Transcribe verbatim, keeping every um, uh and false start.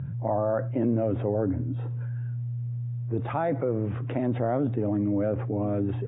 are in those organs. The type of cancer I was dealing with was